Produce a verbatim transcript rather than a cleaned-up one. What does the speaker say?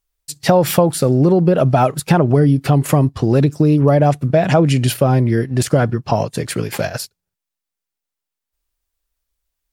tell folks a little bit about kind of where you come from politically right off the bat? How would you define your, describe your politics really fast?